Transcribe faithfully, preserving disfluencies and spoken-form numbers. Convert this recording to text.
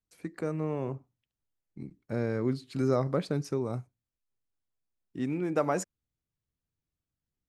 ficando. É, eu utilizava bastante o celular. E não- ainda mais.